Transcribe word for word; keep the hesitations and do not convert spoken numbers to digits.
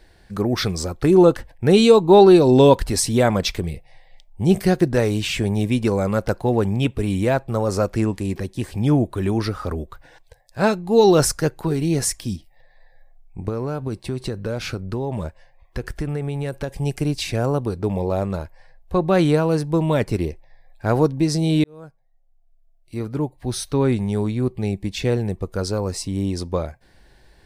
Грушин затылок, на ее голые локти с ямочками. Никогда еще не видела она такого неприятного затылка и таких неуклюжих рук. А голос какой резкий! «Была бы тетя Даша дома, так ты на меня так не кричала бы», — думала она. «Побоялась бы матери, а вот без нее...» И вдруг пустой, неуютной и печальной показалась ей изба.